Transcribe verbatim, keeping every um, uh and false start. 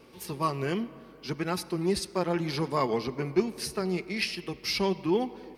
żeby nas to nie sparaliżowało, żebym był w stanie iść do przodu